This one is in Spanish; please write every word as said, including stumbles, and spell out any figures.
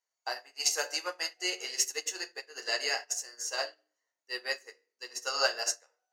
Administrativamente, el estrecho depende del área censal de Bethel, del estado de Alaska.